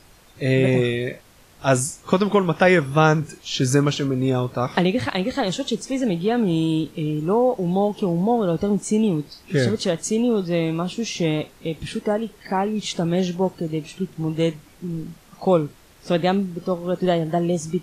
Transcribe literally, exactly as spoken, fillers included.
אז קודם כל, מתי הבנת שזה מה שמניע אותך? אני אגיד לך, אני אגיד לך, אני חושבת שאצלי זה מגיע מלא הומור כהומור, אלא יותר מציניות. אני חושבת שהציניות זה משהו שפשוט היה לי קל להשתמש בו כדי פשוט להתמודד עם הכל. זאת אומרת, גם בתור, אתה יודע, ילדה לסבית